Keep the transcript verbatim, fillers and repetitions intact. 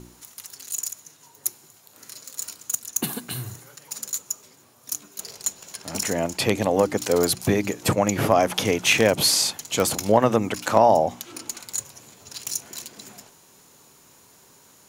Adrian taking a look at those big twenty-five K chips. Just one of them to call.